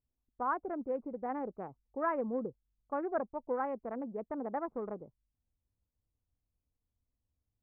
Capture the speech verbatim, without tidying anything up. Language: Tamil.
பாத்திரம் தேய்ச்சிட்டு தானே இருக்க, குழாய மூடு. கழுவுறப்போ குழாய திறன்னு எத்தனை தடவை சொல்றது?